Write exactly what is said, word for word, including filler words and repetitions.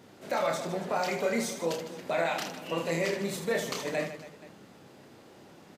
Estabas como un pajarito arisco para proteger mis besos en la...